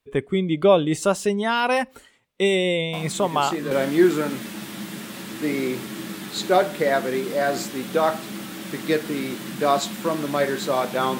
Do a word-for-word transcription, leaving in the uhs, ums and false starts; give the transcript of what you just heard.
quindi Gollis a segnare e insomma you can see that I'm using the stud cavity as the duct to get the dust from the miter saw down